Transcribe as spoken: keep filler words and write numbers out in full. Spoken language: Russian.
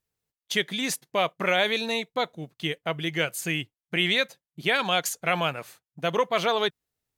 Чек-лист по правильной покупке облигаций. Привет, я Макс Романов. Добро пожаловать